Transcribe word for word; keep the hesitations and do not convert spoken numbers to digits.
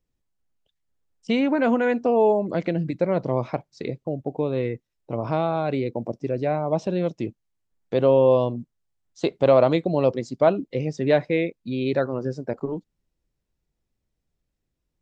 Sí, bueno, es un evento al que nos invitaron a trabajar. Sí, es como un poco de trabajar y de compartir allá. Va a ser divertido. Pero sí, pero para mí como lo principal es ese viaje y ir a conocer Santa Cruz.